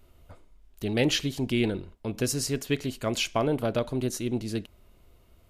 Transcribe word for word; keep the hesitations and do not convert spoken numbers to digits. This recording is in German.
den menschlichen Genen. Und das ist jetzt wirklich ganz spannend, weil da kommt jetzt eben diese